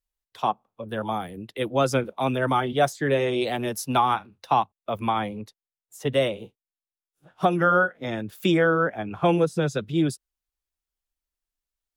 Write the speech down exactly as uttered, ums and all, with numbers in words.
top of their mind. It wasn't on their mind yesterday, and it's not top of mind today. Hunger and fear and homelessness, abuse,